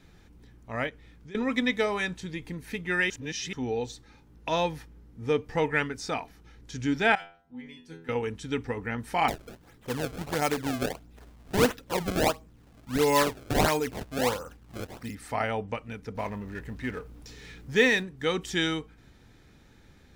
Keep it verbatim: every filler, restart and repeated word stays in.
All right. Then we're going to go into the configuration tools of the program itself. To do that, we need to go into the program file. So I'm going to teach you how to do that. First, open up your File Explorer with the File button at the bottom of your computer. Then go to